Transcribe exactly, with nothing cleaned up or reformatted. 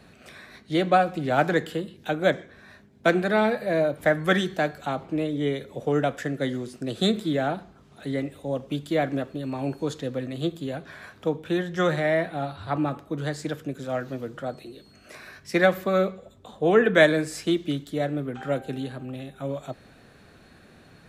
ये बात याद रखें, अगर पंद्रह फरवरी तक आपने ये होल्ड ऑप्शन का यूज़ नहीं किया और पीकेआर में अपनी अमाउंट को स्टेबल नहीं किया तो फिर जो है हम आपको जो है सिर्फ निकसार्ट में विड्रॉ देंगे। सिर्फ होल्ड बैलेंस ही पीकेआर में विड्रॉ के लिए हमने अब